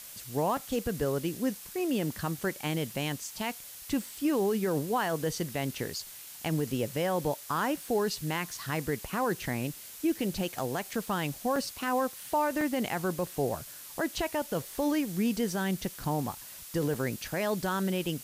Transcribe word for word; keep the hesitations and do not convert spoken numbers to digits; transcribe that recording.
It's raw capability with premium comfort and advanced tech to fuel your wildest adventures. And with the available iForce Max hybrid powertrain, you can take electrifying horsepower farther than ever before. Or check out the fully redesigned Tacoma, delivering trail-dominating